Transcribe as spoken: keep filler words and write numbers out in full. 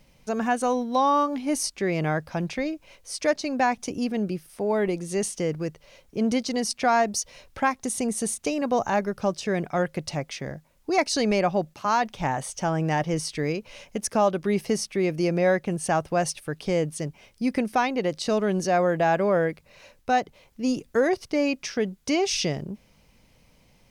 has a long history in our country, stretching back to even before it existed, with indigenous tribes practicing sustainable agriculture and architecture. We actually made a whole podcast telling that history. It's called A Brief History of the American Southwest for Kids, and you can find it at children's hour dot org. But the Earth Day tradition